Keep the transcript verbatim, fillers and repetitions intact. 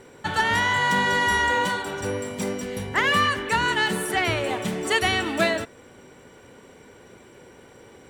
I'm gonna say to them with